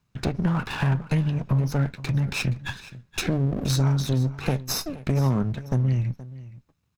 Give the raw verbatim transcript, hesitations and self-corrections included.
did not have any overt connection to Zazu Pits beyond the name.